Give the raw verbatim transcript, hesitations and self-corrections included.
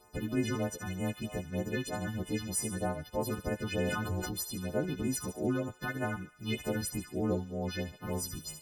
Približovať aj nejaký ten medveď a na ňo tiež musíme dávať pozor, pretože ak ho pustíme veľmi blízko k úľom, tak nám niektoré z tých úľov môže rozbiť.